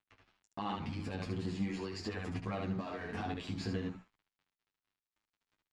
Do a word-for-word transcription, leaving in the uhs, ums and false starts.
on defense, which is usually Stanford's bread and butter, and kind of keeps it in